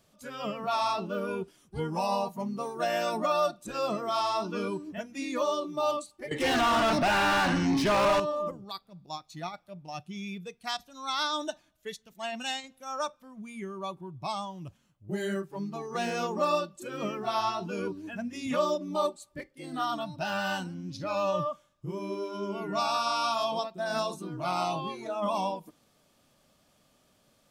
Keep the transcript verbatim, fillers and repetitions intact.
Tooraloo. We're all from the railroad, Tooraloo, and the old moke's picking on a banjo. Rock-a-block, chock-a-block, heave the capstan round, fish the flaming anchor up, for we are outward bound. We're from the railroad, Tooraloo, and the old moke's picking on a banjo. Hoorah, what the hell's the row? We are all from